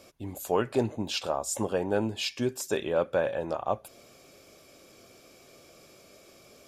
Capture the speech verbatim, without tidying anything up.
Im folgenden Straßenrennen stürzte er bei einer Abfahrt